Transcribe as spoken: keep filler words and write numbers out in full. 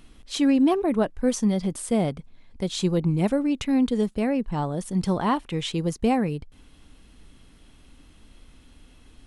She remembered what Percinet had said, that she would never return to the fairy palace until after she was buried.